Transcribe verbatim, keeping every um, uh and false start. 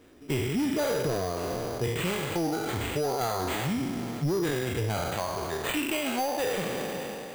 If you got done, they can't hold it for four hours. You, you're going to need to have a talk with her. She can't hold it